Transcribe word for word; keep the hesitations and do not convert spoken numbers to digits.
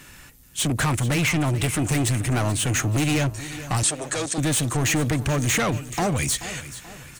some confirmation on different things that have come out on social media. Uh, so we'll go through this. Of course, you're a big part of the show, always.